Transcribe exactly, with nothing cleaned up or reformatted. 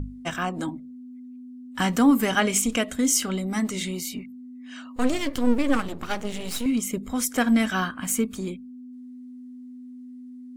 vers Adam. Adam verra les cicatrices sur les mains de Jésus. Au lieu de tomber dans les bras de Jésus, il se prosternera à ses pieds.